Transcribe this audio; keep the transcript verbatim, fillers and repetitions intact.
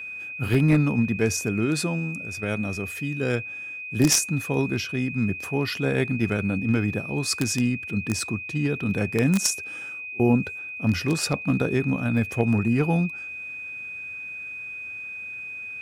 ringen um die beste Lösung. Es werden also viele Listen vollgeschrieben mit Vorschlägen, die werden dann immer wieder ausgesiebt und diskutiert und ergänzt. Und am Schluss hat man da irgendwo eine Formulierung.